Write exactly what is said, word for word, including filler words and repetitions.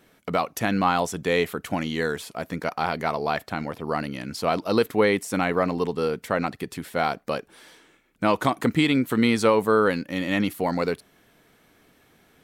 about ten miles a day for twenty years, I think I got a lifetime worth of running in. So I, I lift weights and I run a little to try not to get too fat. But no, com- competing for me is over in, in, in any form, whether it's